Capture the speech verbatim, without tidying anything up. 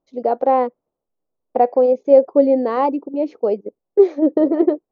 te ligar pra, pra conhecer a culinária e comer as coisas.